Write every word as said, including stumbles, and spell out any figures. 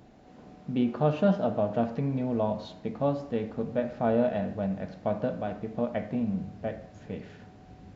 Be cautious about drafting new laws because they could backfire and when exploited by people acting in bad faith